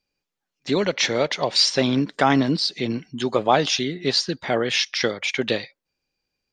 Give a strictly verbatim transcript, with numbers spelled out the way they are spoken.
The older church of Saint Gynens in Długowiecki is the parish church today.